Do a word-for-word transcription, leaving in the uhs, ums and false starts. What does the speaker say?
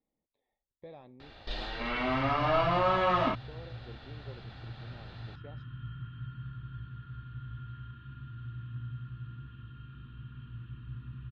Per anni del vincolo del tribunale ecclesiastico.